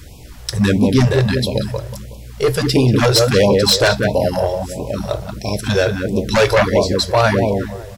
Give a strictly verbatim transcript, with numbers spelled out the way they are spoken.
and then begin that next play. If a team does fail to snap the ball uh, after that, the play clock has expired,